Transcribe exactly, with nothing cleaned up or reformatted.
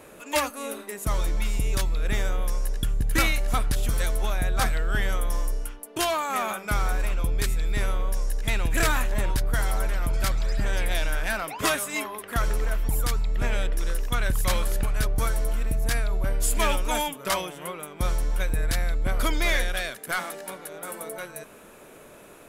Nigga, it's always me over them. Bitch, huh, shoot that boy like the rim. Boy, hell nah, it ain't no missing them. Ain't no missing, ain't no crowd, and I'm dumping him, and, and I'm pussy. Crowd do that for soldiers, let do that for that soldier. Smoke that boy, get his head wet. Smoke him, doja. Roll him up, cause that ass pound. Come here, that ass pound.